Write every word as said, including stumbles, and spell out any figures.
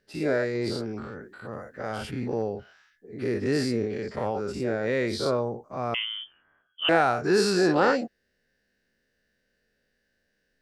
T I A, oh my gosh, people get dizzy and call the T I A. So, uh, yeah, this is in line.